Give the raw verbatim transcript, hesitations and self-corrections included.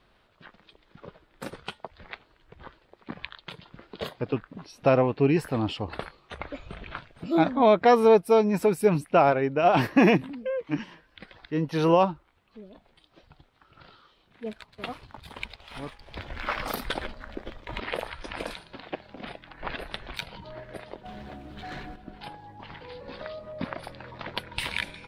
Я тут старого туриста нашел. О, оказывается, он не совсем старый, да? Тебе не тяжело? Нет. Я кто? Вот.